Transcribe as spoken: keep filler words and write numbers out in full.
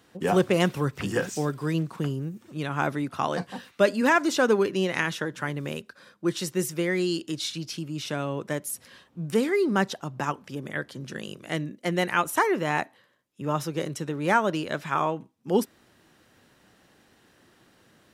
yeah. Flipanthropy yes. or Green Queen, you know, however you call it. But you have the show that Whitney and Asher are trying to make, which is this very H G T V show that's very much about the American dream. And and then outside of that, you also get into the reality of how most